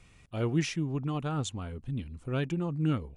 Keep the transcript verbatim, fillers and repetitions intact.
I wish you would not ask my opinion, for I do not know.